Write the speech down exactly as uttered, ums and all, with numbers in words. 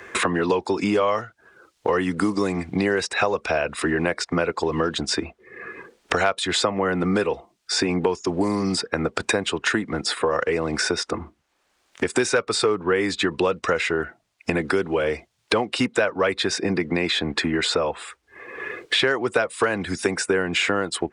from your local E R? Or are you Googling nearest helipad for your next medical emergency? Perhaps you're somewhere in the middle, seeing both the wounds and the potential treatments for our ailing system. If this episode raised your blood pressure in a good way, don't keep that righteous indignation to yourself. Share it with that friend who thinks their insurance will